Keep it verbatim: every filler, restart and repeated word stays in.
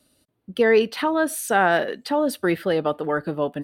Gary, tell us uh, tell us briefly about the work of Open